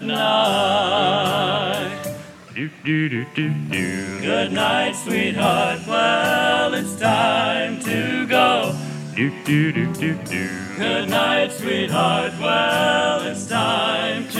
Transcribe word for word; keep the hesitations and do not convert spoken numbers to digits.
night. Do, do, do, do, do. Good night, sweetheart. Well, it's time to go. Do, do, do, do, do. Good night, sweetheart. Well, it's time to